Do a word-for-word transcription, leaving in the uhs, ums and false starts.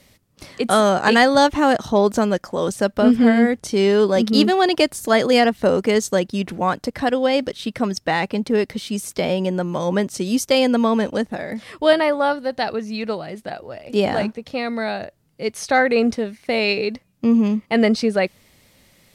It's, oh, and it, I love how it holds on the close-up of mm-hmm. her, too. Like, mm-hmm. even when it gets slightly out of focus, like, you'd want to cut away, but she comes back into it because she's staying in the moment, so you stay in the moment with her. Well, and I love that that was utilized that way. Yeah. Like, the camera, it's starting to fade, mm-hmm. and then she's like,